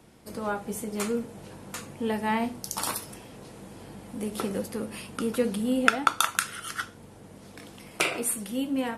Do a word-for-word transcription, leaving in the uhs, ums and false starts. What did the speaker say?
तो आप इसे जरूर लगाएं। देखिए दोस्तों, ये जो घी है, इस घी में आप